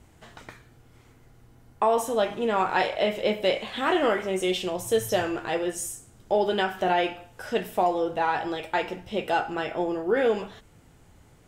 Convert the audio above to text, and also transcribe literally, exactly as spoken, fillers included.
also, like, you know, I if, if it had an organizational system, I was old enough that I could follow that and, like, I could pick up my own room.